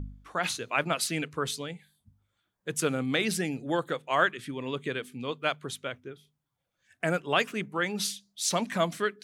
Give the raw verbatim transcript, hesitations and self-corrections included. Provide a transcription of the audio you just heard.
impressive. I've not seen it personally. It's an amazing work of art if you want to look at it from that perspective. And it likely brings some comfort